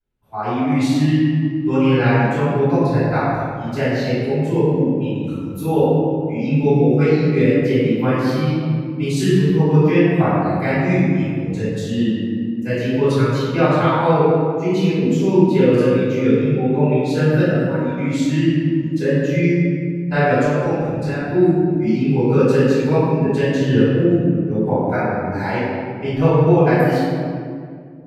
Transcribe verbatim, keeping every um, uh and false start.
华裔律师，多年来与中国共产党统一战线工作部秘密合作，与英国国会议员建立关系，并试图透过捐款来干预英国政治。在经过长期调查后，军情五处揭露这名具有英国公民身份的华裔律师以证据，代表中共统战部与英国各政治光谱的政治人物有广泛往来，并透过来自